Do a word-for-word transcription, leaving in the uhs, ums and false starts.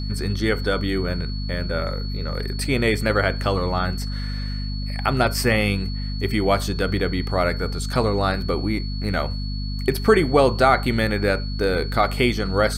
in G F W, and and uh, you know, T N A's never had color lines. I'm not saying if you watch the W W E product that there's color lines, but we, you know, it's pretty well documented that the Caucasian wrestlers